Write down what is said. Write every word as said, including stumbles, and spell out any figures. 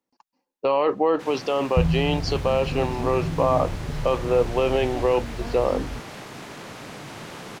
The artwork was done by Jean-Sebastian Rochbach of the Living Rope Design.